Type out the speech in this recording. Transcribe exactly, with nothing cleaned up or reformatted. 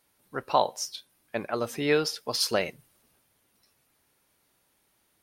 repulsed, and Eletheus was slain.